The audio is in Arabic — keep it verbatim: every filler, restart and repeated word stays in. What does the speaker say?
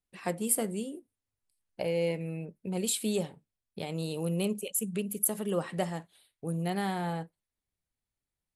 الحديثة دي آم، ماليش فيها. يعني وان انت اسيب بنتي تسافر لوحدها، وان انا